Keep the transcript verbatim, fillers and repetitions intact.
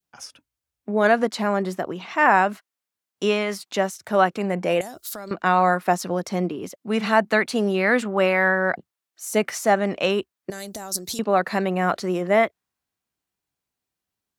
One of the challenges that we have is just collecting the data from our festival attendees. We've had thirteen years where six, seven, eight, nine thousand people are coming out to the event.